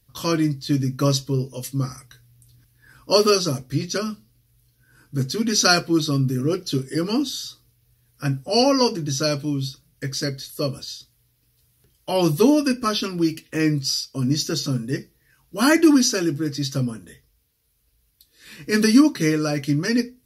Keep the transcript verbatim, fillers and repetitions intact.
according to the Gospel of Mark. Others are Peter, the two disciples on the road to Emmaus, and all of the disciples except Thomas. Although the Passion Week ends on Easter Sunday, why do we celebrate Easter Monday? In the U K, like in many